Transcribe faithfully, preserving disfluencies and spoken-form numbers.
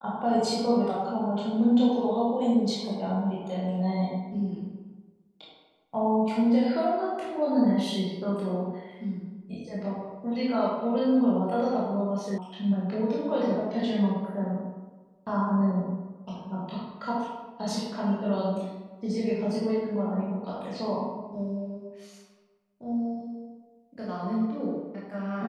아빠의 직업이 낙하가 전문적으로 하고 있는 직업이 아니기 때문에 음. 어 경제 흐름 같은 거는 알 수 있어도 음. 이제 막 우리가 모르는 걸 와다다다 물어봤을 정말 모든 걸 대답해 줄 만큼 다 아는 약간 박학다식한 그런 지식을 가지고 있는 건 아닌 것 같아서 어. 어 그러니까 나는 또 약간